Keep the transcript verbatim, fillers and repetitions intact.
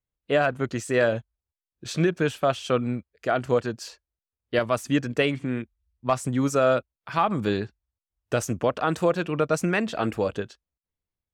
er hat wirklich sehr schnippisch fast schon geantwortet, ja, was wir denn denken, was ein User haben will. Dass ein Bot antwortet oder dass ein Mensch antwortet.